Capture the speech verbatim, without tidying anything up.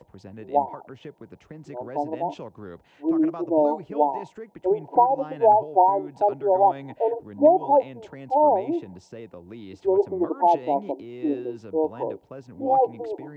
presented in partnership with the Trinsic Residential Group, talking about the Blue Hill District between Food Lion and Whole Foods undergoing renewal and transformation, to say the least. What's emerging is a blend of pleasant walking experience